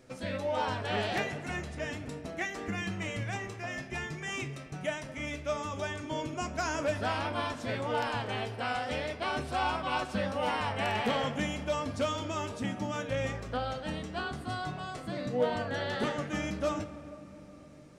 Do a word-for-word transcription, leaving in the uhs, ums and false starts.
Que creen, que creen mi gente que en mí, que aquí todo el mundo cabe. Somos iguales, toditos somos iguales. Toditos somos iguales. Toditos somos iguales.